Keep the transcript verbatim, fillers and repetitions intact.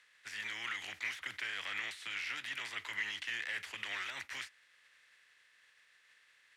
Zino, le groupe Mousquetaire annonce jeudi dans un communiqué être dans l'impossibilité